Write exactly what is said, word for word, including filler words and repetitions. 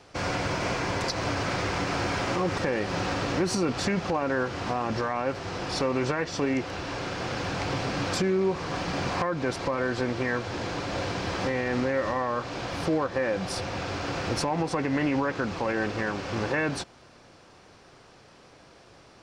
Okay, this is a two platter uh, drive, so there's actually two hard disk platters in here, and there are four heads. It's almost like a mini record player in here. And the heads